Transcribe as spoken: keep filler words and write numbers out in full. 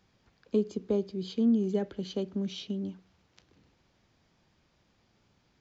эти пять вещей нельзя прощать мужчине